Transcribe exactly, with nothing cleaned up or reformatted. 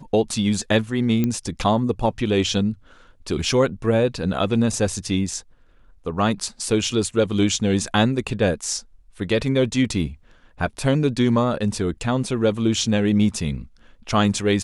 ought to use every means to calm the population, to assure it bread and other necessities, the right socialist revolutionaries and the cadets, forgetting their duty, have turned the Duma into a counter-revolutionary meeting, trying to raise